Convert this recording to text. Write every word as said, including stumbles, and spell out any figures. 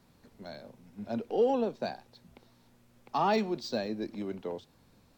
Mail, and all of that, I would say that you endorse